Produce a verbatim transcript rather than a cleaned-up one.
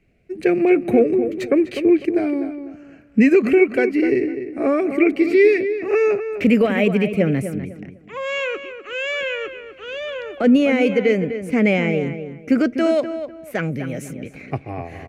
정말 공처럼 키울 기다. 니도 그럴 까지. 어, 그럴 끼지. 어. 그리고 아이들이 태어났습니다. 언니의 아이들은 사내 아이, 그것도 쌍둥이였습니다.